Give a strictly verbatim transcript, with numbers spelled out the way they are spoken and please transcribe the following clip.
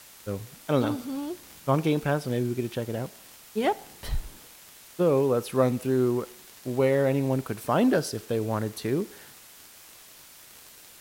So, I don't know. Mm-hmm. It's on Game Pass, so maybe we get to check it out. Yep. So, let's run through where anyone could find us if they wanted to.